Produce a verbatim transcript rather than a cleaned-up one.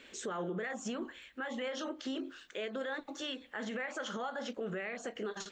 pessoal no Brasil, mas vejam que é, durante as diversas rodas de conversa que nós